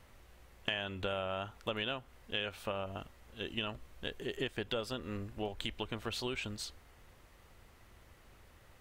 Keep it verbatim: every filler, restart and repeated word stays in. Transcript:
and uh, let me know if uh, you know if it doesn't, and we'll keep looking for solutions.